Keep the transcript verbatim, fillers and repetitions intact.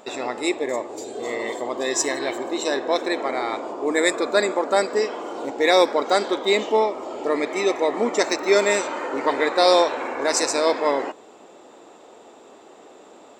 Aquí, pero eh, como te decía, es la frutilla del postre para un evento tan importante, esperado por tanto tiempo, prometido por muchas gestiones y concretado gracias a Dios por